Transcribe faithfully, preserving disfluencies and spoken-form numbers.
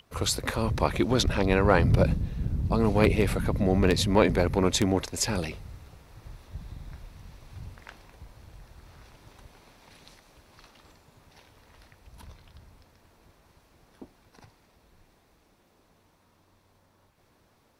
across the car park. It wasn't hanging around, but I'm going to wait here for a couple more minutes. We might be able to add one or two more to the tally.